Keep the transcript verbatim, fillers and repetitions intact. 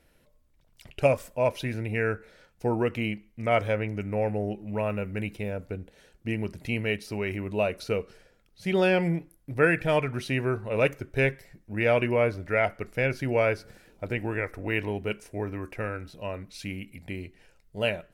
tough offseason here for a rookie, not having the normal run of minicamp and being with the teammates the way he would like. So CeeDee Lamb, very talented receiver. I like the pick reality-wise in the draft, but fantasy-wise, I think we're going to have to wait a little bit for the returns on CeeDee Lamb.